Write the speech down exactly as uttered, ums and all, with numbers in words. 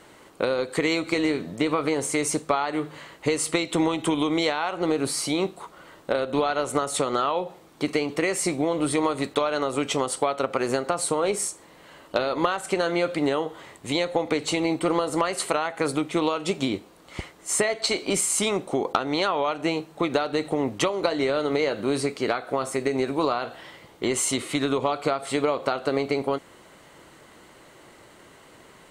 Uh, creio que ele deva vencer esse páreo. Respeito muito o Lumiar, número cinco, uh, do Aras Nacional, que tem três segundos e uma vitória nas últimas quatro apresentações, uh, mas que, na minha opinião, vinha competindo em turmas mais fracas do que o Lord Gui. sete e cinco, a minha ordem. Cuidado aí com John Galliano, meia dúzia, que irá com a Sedenir Goulart. Esse filho do Rock Off Gibraltar também tem conta.